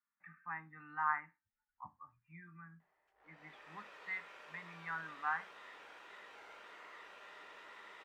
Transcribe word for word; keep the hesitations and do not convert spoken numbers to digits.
to find the life of a human if this would save many young lives?